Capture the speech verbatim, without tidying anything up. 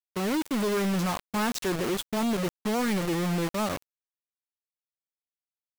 The roof of the room was not plastered, but was formed of the flooring of the room below.